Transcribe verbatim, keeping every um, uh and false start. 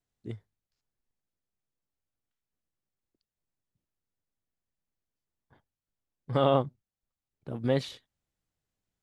دي. اه. طب ماشي.